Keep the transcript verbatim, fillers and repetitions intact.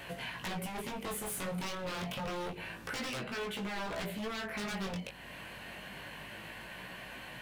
I do think this is something that can be pretty approachable if you are kind of an